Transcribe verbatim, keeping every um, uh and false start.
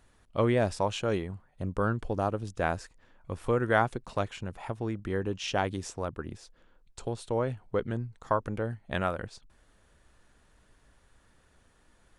Oh yes, I'll show you. And Byrne pulled out of his desk a photographic collection of heavily bearded, shaggy celebrities. Tolstoy, Whitman, Carpenter, and others.